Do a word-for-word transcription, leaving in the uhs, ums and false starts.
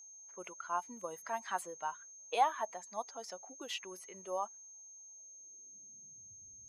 Fotografen Wolfgang Hasselbach. Er hat das Nordhäuser Kugelstoß Indoor